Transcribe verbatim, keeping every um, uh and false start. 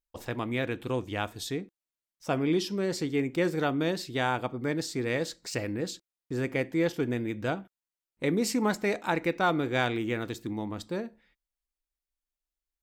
θέμα, μια ρετρό διάθεση. Θα μιλήσουμε σε γενικές γραμμές για αγαπημένες σειρές ξένες της δεκαετίας του ενενήντα. Εμείς είμαστε αρκετά μεγάλοι για να τις θυμόμαστε.